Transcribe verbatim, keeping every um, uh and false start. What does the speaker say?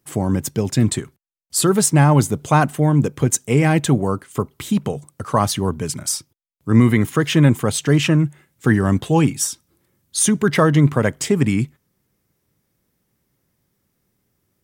platform it's built into. ServiceNow is the platform that puts A I to work for people across your business, removing friction and frustration for your employees, supercharging productivity